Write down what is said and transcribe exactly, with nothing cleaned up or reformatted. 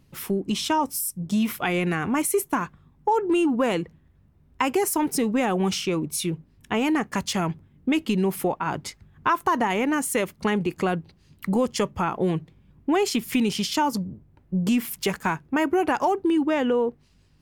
Fool, he shouts, give Ayana. My sister, hold me well. I get something where I want share with you. Ayana catch him, make it no for hard. After that, Ayana self climb the cloud, go chop her own. When she finish, she shouts, give Jaka. My brother, hold me well, oh.